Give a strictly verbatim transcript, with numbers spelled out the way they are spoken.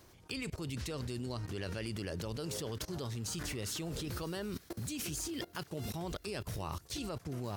Et les producteurs de noix de la vallée de la Dordogne se retrouvent dans une situation qui est quand même difficile à comprendre et à croire. Qui va pouvoir